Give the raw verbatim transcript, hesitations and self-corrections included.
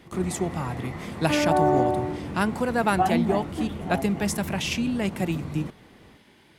di suo padre, lasciato vuoto. Ha ancora davanti agli occhi la tempesta frascilla e Cariddi,